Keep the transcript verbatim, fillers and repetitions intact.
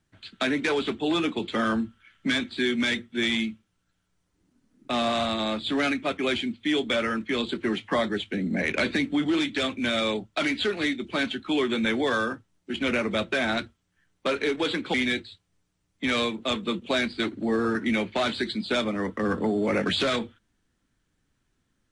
I think that was a political term meant to make the uh, surrounding population feel better and feel as if there was progress being made. I think we really don't know. I mean, certainly the plants are cooler than they were. There's no doubt about that. But it wasn't clean it, you know, of the plants that were, you know, five, six, and seven or, or, or whatever. So